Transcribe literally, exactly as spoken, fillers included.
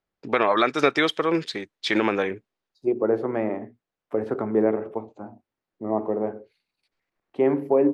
Bueno, hablantes nativos, perdón, sí, chino mandarín. Sí, por eso me, por eso cambié la respuesta. No me acordé. ¿Quién fue el